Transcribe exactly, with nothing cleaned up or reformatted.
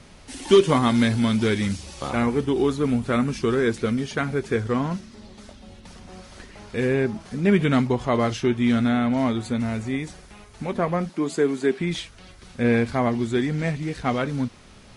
دو تا هم مهمان داریم، در واقع دو عضو محترم شورای اسلامی شهر تهران. نمیدونم با خبر شدی یا نه محمد حسین عزیز، ما تقریبا دو سه روز پیش خبرگزاری مهر یه خبری